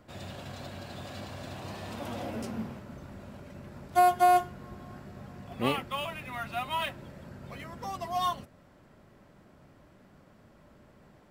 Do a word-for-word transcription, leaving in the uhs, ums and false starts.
I'm not going anywhere, am I? Well, you were going the wrong